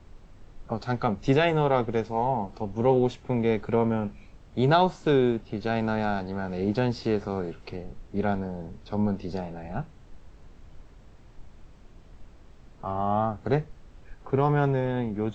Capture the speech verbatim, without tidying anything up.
어, 잠깐, 디자이너라 그래서 더 물어보고 싶은 게 그러면 인하우스 디자이너야 아니면 에이전시에서 이렇게 일하는 전문 디자이너야? 아, 그래? 그러면은